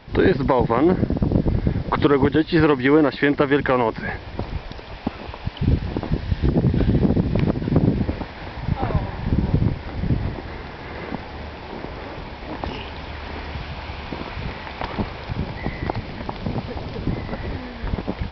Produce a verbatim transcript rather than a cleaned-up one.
To jest bałwan, którego dzieci zrobiły na święta Wielkanocy.